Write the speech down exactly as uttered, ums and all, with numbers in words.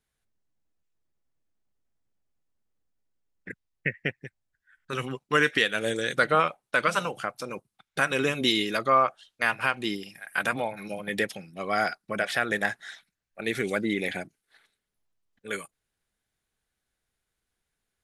สนุกไม่ได้เปลี่ยนอะไรเลยแต่ก็แต่ก็สนุกครับสนุกถ้าเนื้อเรื่องดีแล้วก็งานภาพดีอ่ะถ้ามองมองในเดฟผมแบบว่าโปรดักชันเลยนะวันนี้ถือว่าดีเลยครับหรือ